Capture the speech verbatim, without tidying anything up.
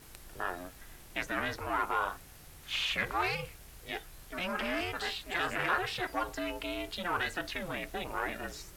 Hmm. Yes, there is more of a... Should we? Yeah. Engage? Does the other ship want to engage? You know, it's a two-way thing, right? There's